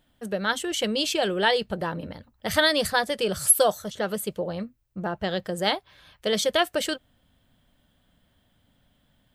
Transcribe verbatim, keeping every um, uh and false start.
במשהו שמישהי עלולה להיפגע ממנו. לכן אני החלטתי לחסוך את שלב הסיפורים בפרק הזה, ולשתף פשוט